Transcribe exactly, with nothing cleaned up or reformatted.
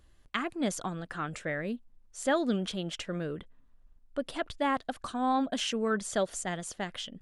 Agnes, on the contrary, seldom changed her mood, but kept that of calm, assured self-satisfaction.